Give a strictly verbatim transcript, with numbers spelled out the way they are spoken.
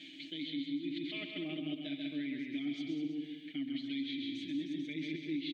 conversations. And we've talked a lot about that phrase, gospel conversations. And it's basically